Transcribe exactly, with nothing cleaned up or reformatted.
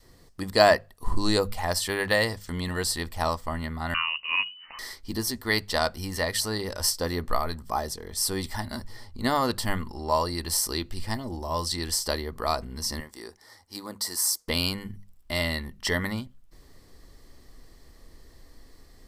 We've got Julio Castro today from University of California, Monterey. He does a great job. He's actually a study abroad advisor. So he kind of, you know how the term lull you to sleep? He kind of lulls you to study abroad in this interview. He went to Spain and Germany.